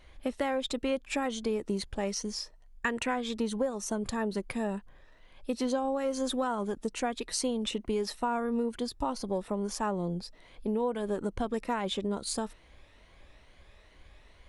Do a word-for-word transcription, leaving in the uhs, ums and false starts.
If there is to be a tragedy at these places, and tragedies will sometimes occur, it is always as well that the tragic scene should be as far removed as possible from the salons, in order that the public eye should not suffer.